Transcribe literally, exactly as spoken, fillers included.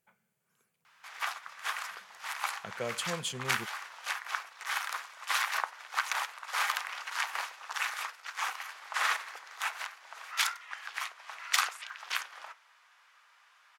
아까 처음 질문 듣...